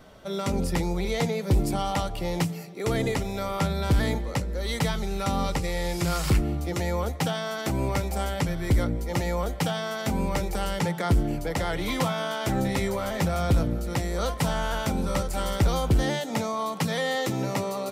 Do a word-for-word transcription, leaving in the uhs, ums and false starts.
A long thing, we ain't even talking. You ain't even online, but girl, you got me logged in. uh, Give me one time, one time, baby girl. Give me one time, one time. Make a, make a rewind, rewind all up to your times, all time. Don't play, no play, no.